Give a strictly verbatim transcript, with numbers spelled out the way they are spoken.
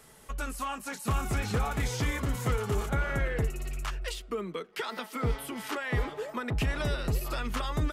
zwanzig zwanzig, ja, die schieben Filme, ey. Ich bin bekannt dafür zu flame. Meine Kehle ist ein Flammen.